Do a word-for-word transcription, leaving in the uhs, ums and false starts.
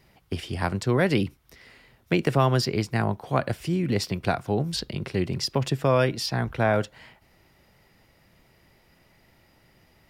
if you haven't already. Meet the Farmers is now on quite a few listening platforms, including Spotify, SoundCloud,